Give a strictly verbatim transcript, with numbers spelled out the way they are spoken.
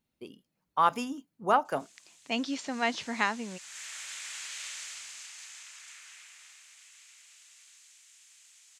Avi, welcome. Thank you so much for having me.